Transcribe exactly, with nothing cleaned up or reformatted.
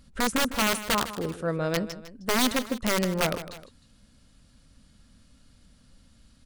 Prisoner paused thoughtfully for a moment, then he took the pen and wrote.